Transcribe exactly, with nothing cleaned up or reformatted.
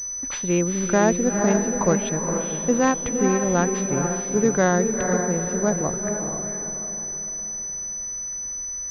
Laxity with regard to the claims of courtship is apt to lead to laxity with regard to the claims of wedlock.